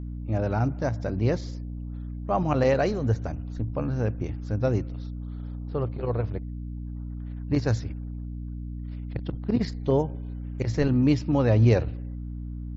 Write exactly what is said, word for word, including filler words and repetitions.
en adelante hasta el diez. Vamos a leer ahí donde están, sin ponerse de pie, sentaditos. Solo quiero reflexionar. Dice así: Jesucristo es el mismo de ayer,